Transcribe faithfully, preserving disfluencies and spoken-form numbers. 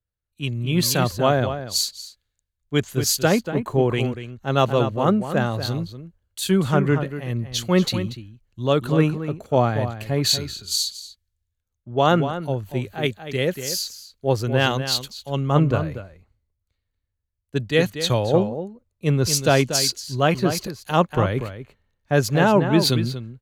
in New South Wales, with the state recording another one thousand two hundred twenty locally acquired cases. One of the eight deaths was announced on Monday. The death toll in the state's latest outbreak has now risen